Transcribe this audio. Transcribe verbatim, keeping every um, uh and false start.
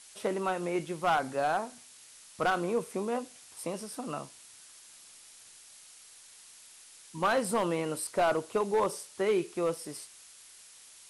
ele mais meio devagar. Pra mim o filme é sensacional. Mais ou menos, cara, o que eu gostei, que eu assisti,